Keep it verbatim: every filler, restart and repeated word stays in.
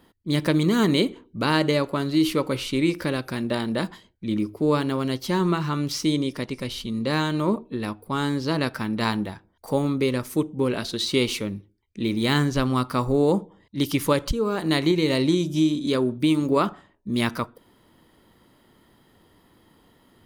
Miaka minane baada ya kuanzishwa kwa shirika la kandanda, lilikuwa na wanachama hamsini katika shindano la kwanza la kandanda, Kombe la Football Association. Lilianza mwaka huo likifuatiwa na lile la ligi ya ubingwa miaka